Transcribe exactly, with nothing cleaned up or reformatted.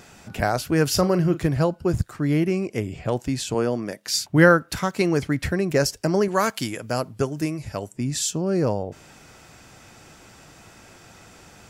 Cast, we have someone who can help with creating a healthy soil mix. We are talking with returning guest Emily Rocky about building healthy soil.